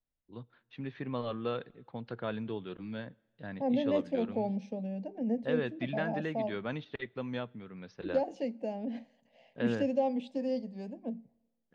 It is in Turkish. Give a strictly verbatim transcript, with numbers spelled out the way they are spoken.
oldu. Şimdi firmalarla kontak halinde oluyorum ve yani Ha, iş bu network alabiliyorum. olmuş oluyor değil mi? Network'ün Evet, de dilden bayağı dile sağ. gidiyor. Ben hiç reklamı yapmıyorum mesela. Gerçekten mi? Evet. Müşteriden müşteriye gidiyor değil mi?